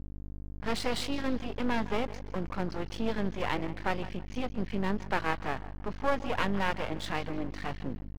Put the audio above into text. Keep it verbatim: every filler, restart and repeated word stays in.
Recherchieren Sie immer selbst und konsultieren Sie einen qualifizierten Finanzberater, bevor Sie Anlageentscheidungen treffen.